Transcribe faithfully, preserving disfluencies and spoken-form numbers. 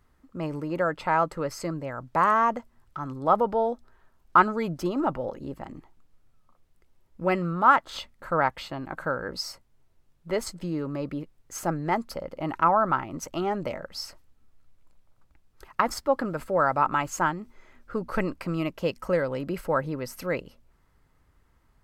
may lead our child to assume they are bad, unlovable, unredeemable even. When much correction occurs, this view may be cemented in our minds and theirs. I've spoken before about my son who couldn't communicate clearly before he was three.